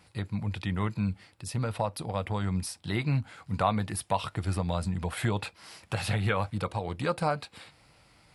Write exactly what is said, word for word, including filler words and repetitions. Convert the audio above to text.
eben unter die Noten des Himmelfahrtsoratoriums legen. Und damit ist Bach gewissermaßen überführt, dass er hier wieder parodiert hat.